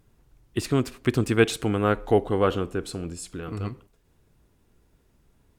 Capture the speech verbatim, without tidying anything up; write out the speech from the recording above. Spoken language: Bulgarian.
Искам да те попитам, ти вече спомена колко е важна на теб самодисциплината. Mm-hmm.